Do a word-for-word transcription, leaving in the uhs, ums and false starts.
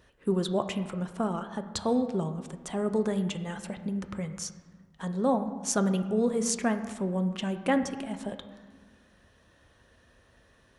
who was watching from afar, had told Long of the terrible danger now threatening the prince, and Long, summoning all his strength for one gigantic effort,